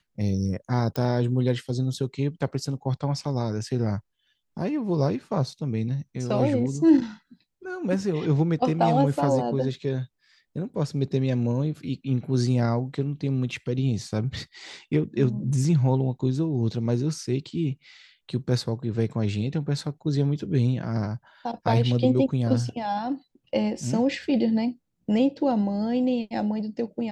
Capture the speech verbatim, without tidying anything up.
É, ah, tá as mulheres fazendo não sei o quê, tá precisando cortar uma salada, sei lá. Aí eu vou lá e faço também, né? Eu Só isso. ajudo. Não, mas eu, eu vou meter Cortar minha uma mão e fazer salada. coisas que eu, eu não posso meter minha mão e, e- em cozinhar algo que eu não tenho muita experiência, sabe? Eu, eu Hum. desenrolo uma coisa ou outra, mas eu sei que, que o pessoal que vai com a gente é um pessoal que cozinha muito bem. A, a Rapaz, irmã do quem meu tem que cunhado. cozinhar é, Hum? são os filhos, né? Nem tua mãe, nem a mãe do teu cunhado.